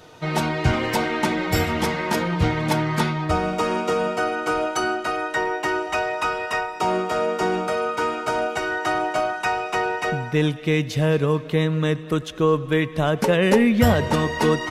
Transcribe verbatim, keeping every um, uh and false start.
दिल के झरोखे में तुझको बिठा कर यादों को